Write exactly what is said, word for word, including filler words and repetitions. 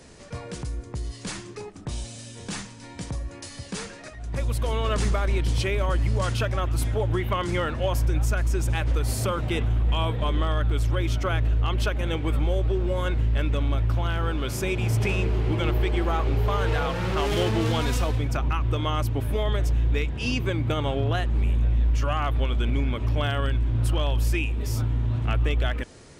What's going on, everybody? It's J R. You are checking out the Sport Brief. I'm here in Austin, Texas at the Circuit of America's racetrack. I'm checking in with Mobil one and the McLaren Mercedes team. We're going to figure out and find out how Mobil one is helping to optimize performance. They're even going to let me drive one of the new McLaren twelve C's. I think I can